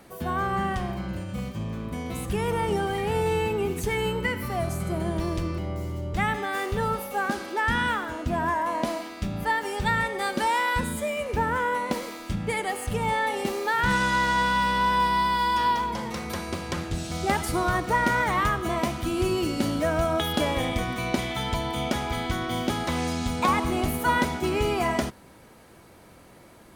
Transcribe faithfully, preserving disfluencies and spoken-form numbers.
Far, skætter jo ingenting ved festen. Lad mig nu forklare dig, for vi render hver sin vej. Det der sker i mig, jeg tror der er magi i luften. Er det fordi at